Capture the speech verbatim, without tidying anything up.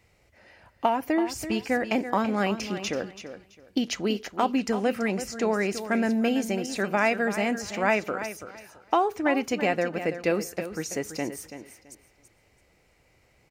Author, speaker, and online teacher. Each week, I'll be delivering stories from amazing survivors and strivers, all threaded together with a dose of persistence.